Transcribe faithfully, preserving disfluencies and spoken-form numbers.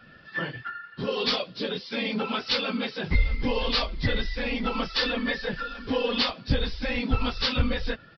Pull up to the scene with my cylinder missing. Pull up to the scene with my cylinder missing. Pull up to the scene with my cylinder missing.